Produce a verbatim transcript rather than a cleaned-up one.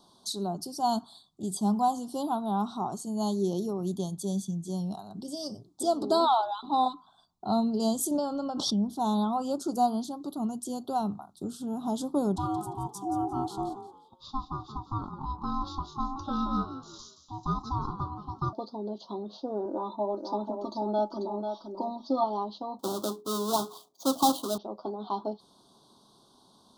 是了，就算以前关系非常非常好，现在也有一点渐行渐远了，毕竟见不到，然后嗯，联系没有那么频繁，然后也处在人生不同的阶段嘛，就是还是会有这种情况发生。不同的城市，然后从事不同的可能的工作呀、生活都不一样。最开始的时候可能还会